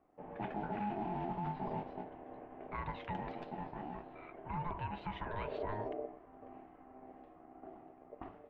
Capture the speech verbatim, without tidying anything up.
Ja, das stimmt. Da gebe ich dir schon recht. Also